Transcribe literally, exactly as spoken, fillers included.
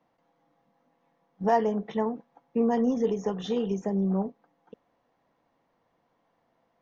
Valle-Inclán humanise les objets et les animaux